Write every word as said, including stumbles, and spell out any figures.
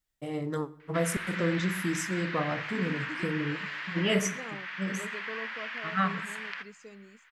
É, não vai ser tão difícil igual a tua, né? Porque eu nem conheço. Não, você colocou aquela vez, né, Ah, nutricionista.